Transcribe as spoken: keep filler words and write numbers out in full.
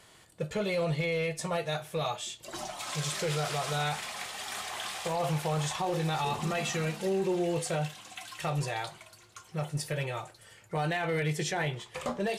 the pulley on here to make that flush. You just push that like that. But I can find just holding that up, make sure all the water comes out. Nothing's filling up. Right, now we're ready to change. The next